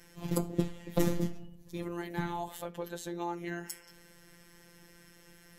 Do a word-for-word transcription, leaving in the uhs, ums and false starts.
Even right now, if I put this thing on here,